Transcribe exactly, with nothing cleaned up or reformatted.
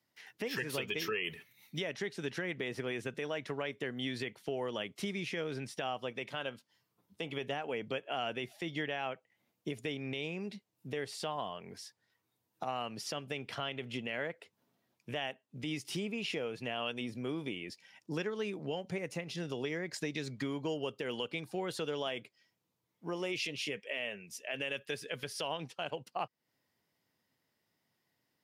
things tricks is like of the they, trade. Yeah, tricks of the trade basically is that they like to write their music for like T V shows and stuff. Like they kind of think of it that way. But uh, they figured out if they named their songs um, something kind of generic, that these T V shows now and these movies literally won't pay attention to the lyrics. They just Google what they're looking for. So they're like, relationship ends. And then if this, if a song title pops